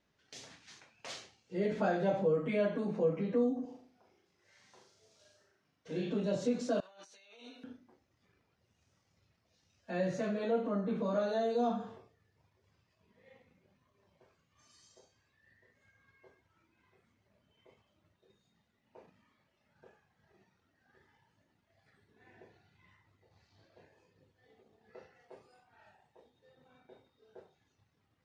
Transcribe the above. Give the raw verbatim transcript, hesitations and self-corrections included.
eight five जा forty और to forty two, three to जा सिक्स और सेवन, एलसीएम ले लो ट्वेंटी फोर आ जाएगा,